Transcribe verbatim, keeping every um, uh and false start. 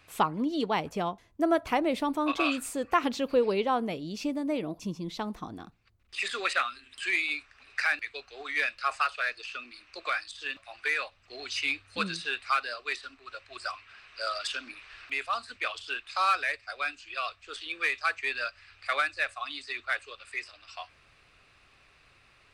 防疫外交。那么台美双方这一次大致会围绕哪一些的内容进行商讨呢？其实我想注意看美国国务院他发出来的声明，不管是 Pompeo 国务卿或者是他的卫生部的部长的声明，美方是表示他来台湾主要就是因为他觉得台湾在防疫这一块做得非常的好。